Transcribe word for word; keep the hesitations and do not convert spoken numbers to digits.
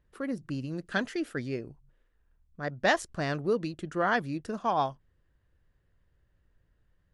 for it is beating the country for you. My best plan will be to drive you to the hall."